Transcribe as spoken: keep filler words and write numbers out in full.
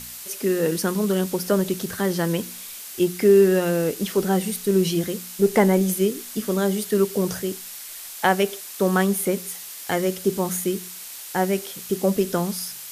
Parce que le syndrome de l'imposteur ne te quittera jamais et que euh, il faudra juste le gérer, le canaliser, il faudra juste le contrer avec ton mindset, avec tes pensées, avec tes compétences,